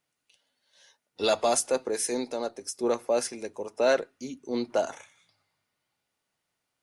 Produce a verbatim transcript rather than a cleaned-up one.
La pasta presenta una textura fácil de cortar y untar.